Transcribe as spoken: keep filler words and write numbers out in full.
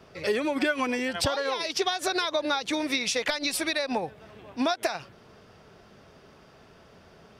iyo mubwiye ngo niyicare yo ikibazo nago mwacyumvishe kandi isubiremo mota